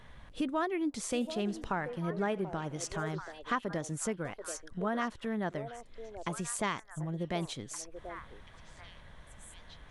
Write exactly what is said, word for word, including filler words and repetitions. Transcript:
He'd wandered into Saint James Park and had lighted by this time half a dozen cigarettes, one after another, as he sat on one of the benches.